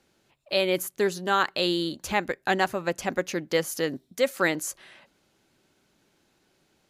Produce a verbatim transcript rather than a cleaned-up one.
and it's there's not a temp enough of a temperature distant difference